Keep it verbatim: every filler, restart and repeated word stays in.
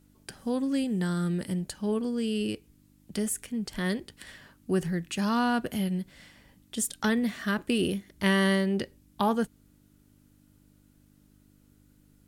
totally numb and totally discontent with her job and just unhappy, and all the